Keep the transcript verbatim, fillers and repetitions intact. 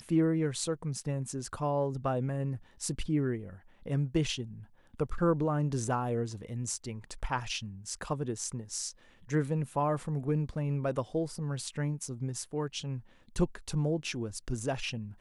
inferior circumstances called by men superior, ambition, the purblind desires of instinct, passions, covetousness, driven far from Gwynplaine by the wholesome restraints of misfortune, took tumultuous possession